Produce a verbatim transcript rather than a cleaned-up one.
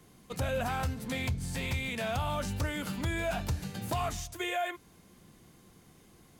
haben mit seinen Ansprüchen Mühe, fast wie ein